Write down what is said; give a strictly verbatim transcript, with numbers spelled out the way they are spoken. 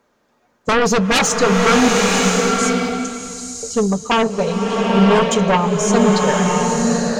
There is a bust of William to McCarthy in Notre Dame Cemetery.